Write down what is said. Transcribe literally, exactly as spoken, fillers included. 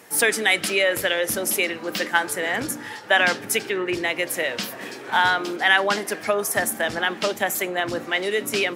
certain ideas that are associated with the continent that are particularly negative. Um, and I wanted to protest them, and I'm protesting them with my nudity. I'm